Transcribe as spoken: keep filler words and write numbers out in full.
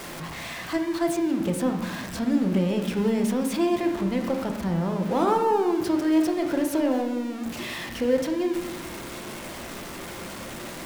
한화진님께서 저는 올해 교회에서 새해를 보낼 것 같아요. 와우, 저도 예전에 그랬어요. 교회 청년